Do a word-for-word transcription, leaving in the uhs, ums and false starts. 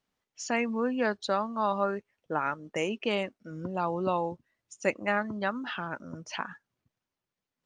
細妹約左我去藍地嘅五樓路食晏飲下午茶